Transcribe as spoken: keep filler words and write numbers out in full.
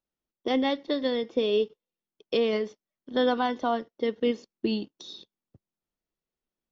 Their neutrality is fundamental to free speech.